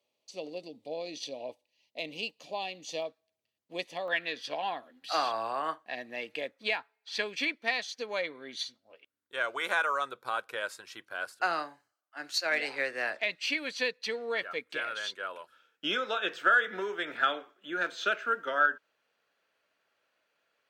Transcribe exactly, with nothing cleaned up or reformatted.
the little boys off, and he climbs up with her in his arms. Aww. And they get, yeah. So she passed away recently. Yeah, we had her on the podcast, and she passed away. Oh, I'm sorry yeah. to hear that. And she was a terrific yeah, guest. Janet Angello. You, it's very moving how you have such regard